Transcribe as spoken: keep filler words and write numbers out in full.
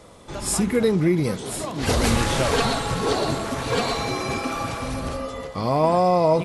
Secret ingredients. Oh,